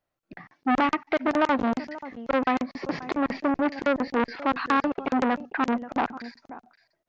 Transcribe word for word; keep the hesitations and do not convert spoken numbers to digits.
Mac Technologies provides system assembly services for high-end electronic products.